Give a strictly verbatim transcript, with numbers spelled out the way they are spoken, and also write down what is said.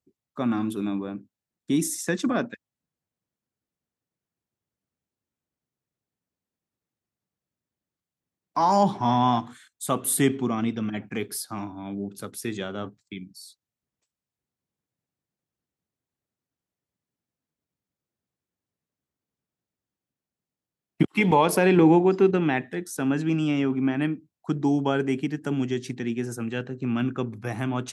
का नाम सुना हुआ है। यही सच बात है? आ हाँ, सबसे पुरानी द मैट्रिक्स, हाँ हाँ, वो सबसे ज्यादा फेमस। क्योंकि बहुत सारे लोगों को तो द मैट्रिक्स समझ भी नहीं आई होगी। मैंने खुद दो बार देखी थी, तब मुझे अच्छी तरीके से समझा था कि मन का वहम और